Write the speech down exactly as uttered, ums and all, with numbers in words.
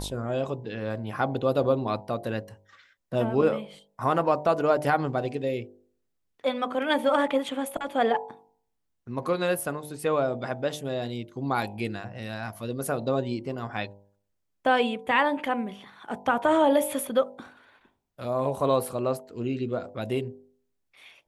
عشان هياخد يعني حبة وقت قبل ما اقطعه تلاتة. طيب اه و ماشي. هو انا بقطعه دلوقتي، هعمل بعد كده ايه؟ المكرونه ذوقها كده، شوفها استوت ولا لا. المكرونة لسه نص سوا، ما بحبهاش يعني تكون معجنة، يعني فاضل مثلا قدامها دقيقتين او حاجة. طيب تعالى نكمل. قطعتها ولا لسه صدق؟ اه خلاص خلصت، قولي لي بقى بعدين.